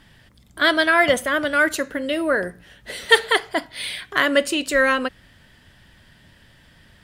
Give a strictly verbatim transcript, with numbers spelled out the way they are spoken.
I'm an artist. I'm an entrepreneur. I'm a teacher. I'm a